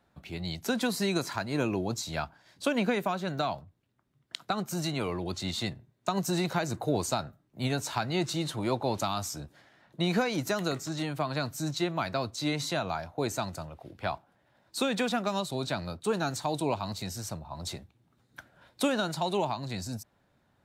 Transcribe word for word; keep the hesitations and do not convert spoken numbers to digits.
便宜，这就是一个产业的逻辑啊。所以你可以发现到，当资金有了逻辑性，当资金开始扩散，你的产业基础又够扎实，你可以以这样子的资金方向直接买到接下来会上涨的股票。所以就像刚刚所讲的，最难操作的行情是什么行情？最难操作的行情是